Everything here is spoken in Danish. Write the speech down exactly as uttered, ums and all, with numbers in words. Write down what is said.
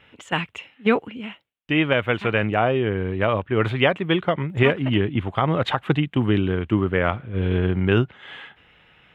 sagt. Jo, ja. Det er i hvert fald sådan, jeg, øh, jeg oplever det. Så hjertelig velkommen her i, i programmet, og tak fordi du vil, du vil være øh, med.